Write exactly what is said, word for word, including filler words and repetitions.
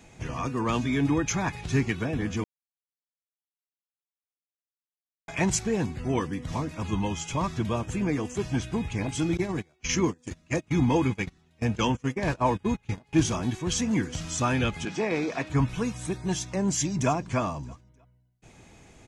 Jog around the indoor track. Take advantage of and spin, or be part of the most talked about female fitness boot camps in the area. Sure to get you motivated. And don't forget our boot camp designed for seniors. Sign up today at complete fitness N C dot com.